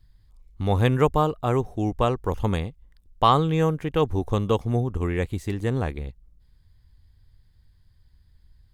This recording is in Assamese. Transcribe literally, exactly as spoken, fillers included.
মহেন্দ্ৰপাল আৰু শূৰপাল প্ৰথমে পাল নিয়ন্ত্ৰিত ভূখণ্ডসমূহ ধৰি ৰাখিছিল যেন লাগে।